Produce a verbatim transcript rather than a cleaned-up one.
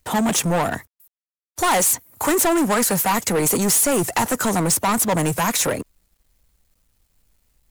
how much more? Plus, Quince only works with factories that use safe, ethical, and responsible manufacturing.